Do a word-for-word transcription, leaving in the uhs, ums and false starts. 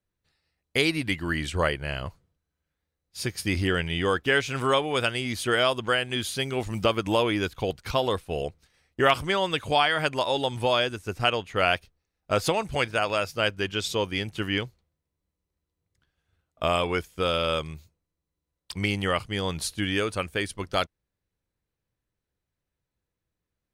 eighty degrees right now. sixty here in New York. Gershon Veroba with Ani Yisrael, the brand new single from David Lowy that's called Colorful. Yerachmiel and the Choir had La'olam Voed. That's the title track. Uh, someone pointed out last night they just saw the interview uh, with um, me and Yerachmiel in studio. It's on Facebook dot com.